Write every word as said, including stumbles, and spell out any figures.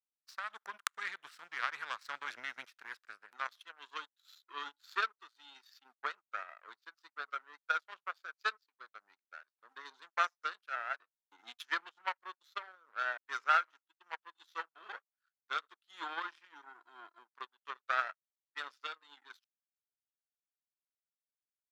Quanto que foi a redução de área em relação a dois mil e vinte e três, presidente? Nós tínhamos oitocentos e cinquenta mil hectares, fomos para setecentos e cinquenta mil hectares. Então, reduzimos bastante a área e tivemos uma produção, é, apesar de tudo, uma produção boa. Tanto que hoje o, o, o produtor está pensando em investir.